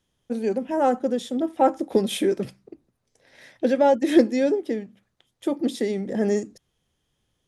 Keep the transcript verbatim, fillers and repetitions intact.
Çözüyordum. Her arkadaşımla farklı konuşuyordum. Acaba diyo diyorum ki çok mu şeyim, hani